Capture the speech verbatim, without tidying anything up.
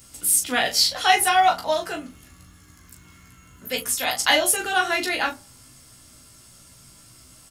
Stretch. Hi Zarok, welcome. Big stretch. I also got a hydrate up.